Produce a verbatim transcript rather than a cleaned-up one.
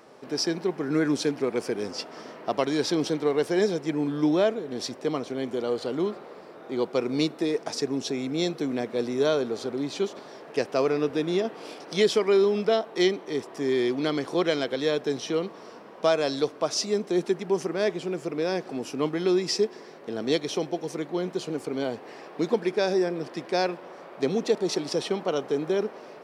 Este centro, pero no era un centro de referencia. A partir de ser un centro de referencia, tiene un lugar en el Sistema Nacional Integrado de Salud, digo, permite hacer un seguimiento y una calidad de los servicios que hasta ahora no tenía, y eso redunda en este, una mejora en la calidad de atención para los pacientes de este tipo de enfermedades, que son enfermedades, como su nombre lo dice, en la medida que son poco frecuentes, son enfermedades muy complicadas de diagnosticar, de mucha especialización para atender,